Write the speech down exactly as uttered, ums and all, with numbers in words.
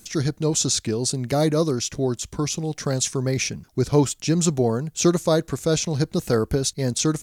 Master hypnosis skills and guide others towards personal transformation. With host Jim Zaborin, certified professional hypnotherapist and certified